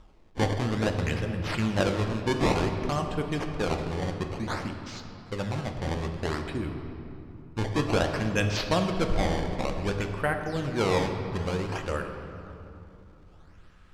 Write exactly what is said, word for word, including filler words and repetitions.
Blocking the mechanism and seeing that it wasn't burglary, Tom took his pill from one of the three seats, for the monophone reporter too. Mister Jackson then spun the phone with a crackle and go, the party started.